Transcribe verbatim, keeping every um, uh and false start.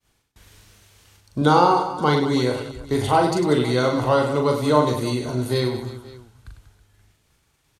Na, mae'n wir, bydd rhaid i William rhoi'r newyddion iddi yn fyw.